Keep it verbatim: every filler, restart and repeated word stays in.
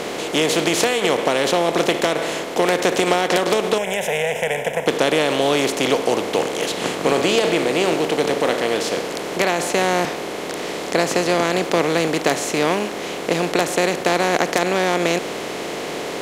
Y en sus diseños, para eso vamos a platicar con esta estimada Claudia Ordóñez. Ella es gerente propietaria de moda y estilo Ordóñez. Buenos días, bienvenida, un gusto que estés por acá en el set. Gracias, gracias Giovanni por la invitación. Es un placer estar acá nuevamente.